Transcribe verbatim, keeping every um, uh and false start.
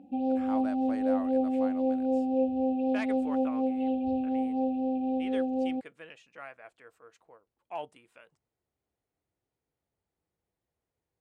how that played out in the final minutes. Back and forth all game. I mean, neither team could finish a drive after first quarter. All defense.